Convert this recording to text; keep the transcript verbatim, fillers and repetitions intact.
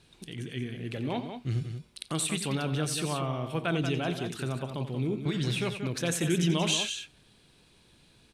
également. Mmh. Ensuite, on a bien sûr un repas médiéval qui est très important pour nous. Oui, bien sûr. Donc ça, c'est le dimanche.